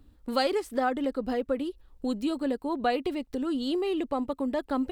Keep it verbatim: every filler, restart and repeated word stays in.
virus దాడులకు భయపడి, ఉద్యోగులకు బయటి వ్యక్తులు ఈమెయిల్లు పంపకుండా కంపెనీ